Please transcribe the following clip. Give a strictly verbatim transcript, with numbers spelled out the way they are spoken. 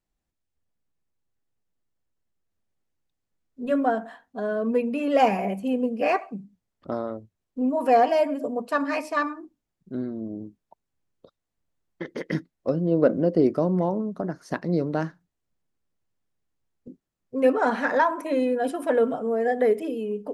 Nhưng mà ờ, mình đi lẻ thì mình ghép, À, mình mua vé lên ví dụ một trăm hai trăm. ừ. Ở như Vịnh đó thì có món có đặc sản gì không ta? Nếu mà ở Hạ Long thì nói chung phần lớn mọi người ra đấy thì cũng